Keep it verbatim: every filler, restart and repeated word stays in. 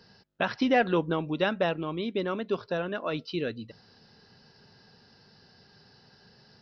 وقتی در لبنان بودم برنامه‌ای به نام دختران آیتی را دیدم.